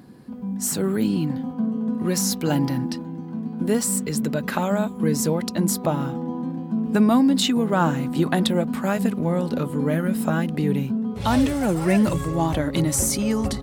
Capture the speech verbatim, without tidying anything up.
Serene, resplendent. This is the Bacara Resort and Spa. The moment you arrive, you enter a private world of rarefied beauty. Under a ring of water in a sealed